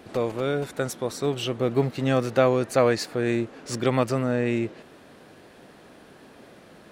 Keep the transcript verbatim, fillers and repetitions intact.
Gotowy w ten sposób, żeby gumki nie oddały całej swojej zgromadzonej